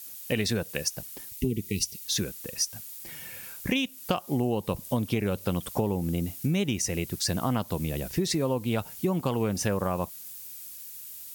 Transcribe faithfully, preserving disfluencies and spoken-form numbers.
eli syötteestä, podcast-syötteestä. Riitta Luoto on kirjoittanut kolumnin Mediselityksen anatomia ja fysiologia, jonka luen seuraava